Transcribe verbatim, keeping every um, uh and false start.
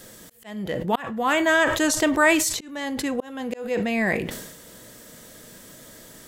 offended. Why, why not just embrace two men, two women, go get married?